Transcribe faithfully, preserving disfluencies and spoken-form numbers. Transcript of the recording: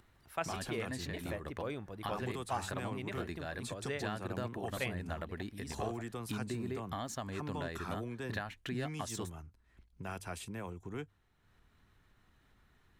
Fa sì che in effetti poi un po' di cose passano, quindi un po' di ജാഗ്രതാപൂർണമായ നടപടി എന്നിവ ഇന്ത്യയിലെ ആ സമയത്തുണ്ടായിരുന്ന രാഷ്ട്രീയ അസ്വസ്ഥ 나 자신의 얼굴을